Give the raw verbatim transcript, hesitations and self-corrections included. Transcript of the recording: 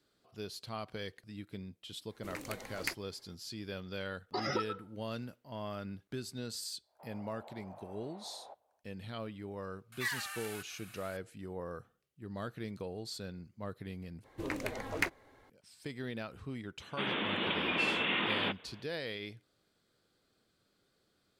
this topic, you can just look in our podcast list and see them there. We did one on business and marketing goals and how your business goals should drive your your marketing goals, and marketing and figuring out who your target market is. And today,